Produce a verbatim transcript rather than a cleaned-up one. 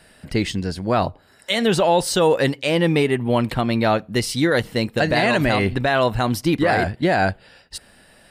adaptations as well. And there's also an animated one coming out this year, I think. The an Battle anime. Of Hel- the Battle of Helm's Deep, yeah, right? Yeah,